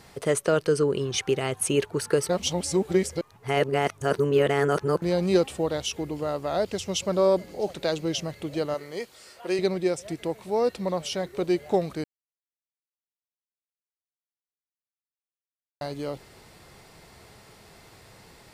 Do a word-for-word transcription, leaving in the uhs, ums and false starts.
hez tartozó inspirált cirkuszközpont. Milyen nyílt forráskódúvá vált, és most már az oktatásban is meg tud jelenni. Régen ugye ez titok volt, manapság pedig konkrét